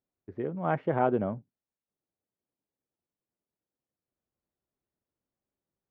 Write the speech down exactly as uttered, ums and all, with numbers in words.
Eu não acho errado não.